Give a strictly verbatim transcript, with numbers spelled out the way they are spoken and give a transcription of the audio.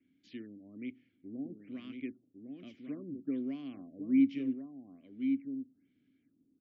Syrian army launched rockets uh, from Daraa, a region, a region